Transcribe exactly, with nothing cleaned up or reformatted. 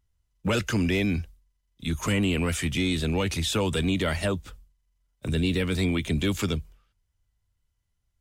welcomed in Ukrainian refugees, and rightly so. They need our help and they need everything we can do for them.